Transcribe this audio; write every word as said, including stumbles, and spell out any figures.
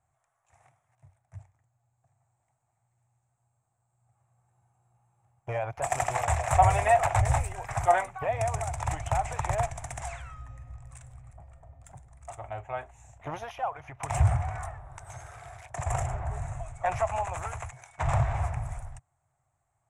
Yeah, the definitely one. Someone in it? Got him? Yeah, yeah, we grabbed it, yeah. I've got no plates. Give us a shout if you push it. And drop him on the roof.